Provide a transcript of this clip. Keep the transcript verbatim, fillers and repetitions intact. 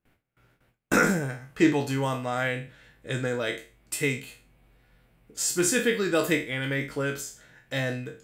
people do online, and they like take specifically they'll take anime clips and